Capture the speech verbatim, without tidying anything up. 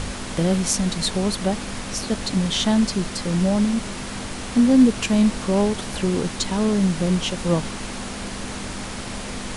There he sent his horse back, slept in a shanty till morning, and then the train crawled through a towering bench of rock.